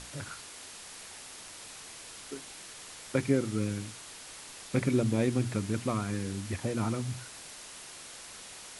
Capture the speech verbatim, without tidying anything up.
فاكر فاكر لما ايمن كان بيطلع بيحيي العلم.